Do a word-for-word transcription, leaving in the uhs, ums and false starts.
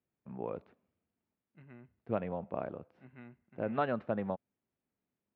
volt. Uh-huh. huszonegy Pilots. Uh-huh. Uh-huh. Tehát nagyon huszonegy